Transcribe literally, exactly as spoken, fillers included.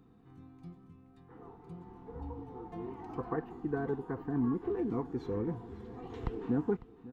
Essa parte aqui da área do café é muito legal, pessoal, olha.